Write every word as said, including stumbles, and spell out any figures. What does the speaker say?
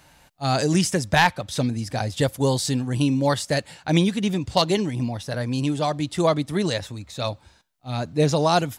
uh, at least as backup, some of these guys, Jeff Wilson, Raheem Mostert. I mean, you could even plug in Raheem Mostert. I mean, he was R B two, R B three last week. So uh, there's a lot of